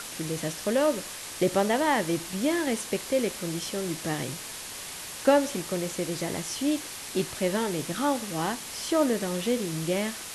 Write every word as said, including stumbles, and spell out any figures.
tous les astrologues, les Pandavas avaient bien respecté les conditions du pari. Comme s'ils connaissaient déjà la suite, il prévint les grands rois sur le danger d'une guerre